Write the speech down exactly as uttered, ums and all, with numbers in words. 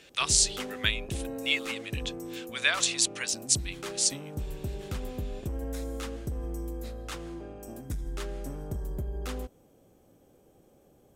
Thus he remained for nearly a minute, without his presence being perceived.